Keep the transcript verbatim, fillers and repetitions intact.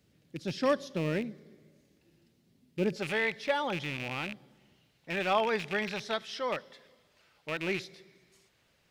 It's a short story, but it's a very challenging one, and it always brings us up short, or at least